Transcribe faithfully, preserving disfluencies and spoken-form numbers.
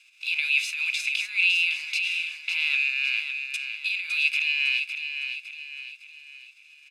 you know, you've so much security and, um, you know, you can, you can, you can